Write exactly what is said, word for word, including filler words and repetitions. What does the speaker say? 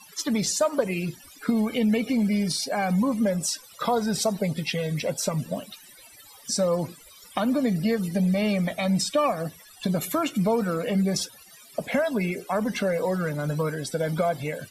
to be somebody who, in making these uh, movements, causes something to change at some point. So I'm going to give the name N star to the first voter in this apparently arbitrary ordering on the voters that I've got here.